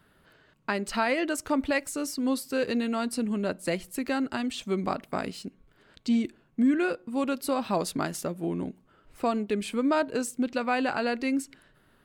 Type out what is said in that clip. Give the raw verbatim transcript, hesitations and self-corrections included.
Ein Teil des Komplexes musste in den neunzehnhundertsechzigern einem Schwimmbad weichen. Die Mühle wurde zur Hausmeisterwohnung. Von dem Schwimmbad ist mittlerweile allerdings